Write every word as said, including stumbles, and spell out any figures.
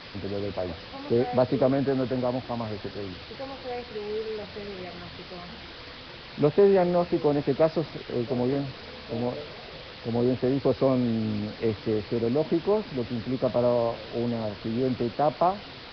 interior del país. Que básicamente no tengamos camas de C T I. ¿Y cómo se va a distribuir los test de diagnóstico? Los test de diagnóstico en este caso, eh, como bien como, como bien se dijo, son este, serológicos, lo que implica para una siguiente etapa